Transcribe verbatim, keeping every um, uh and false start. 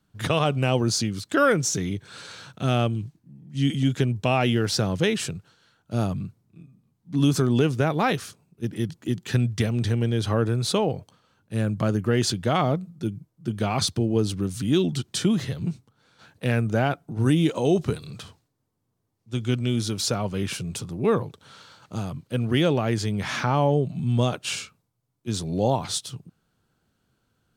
God now receives currency, um, you, you can buy your salvation. Um, Luther lived that life. It, it, it condemned him in his heart and soul. And by the grace of God, the, the gospel was revealed to him, and that reopened the good news of salvation to the world. Um, and realizing how much is lost